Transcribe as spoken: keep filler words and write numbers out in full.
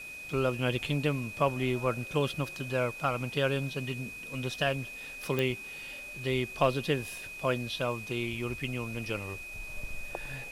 people of the United Kingdom probably weren't close enough to their parliamentarians and didn't understand fully the positive points of the European Union in general.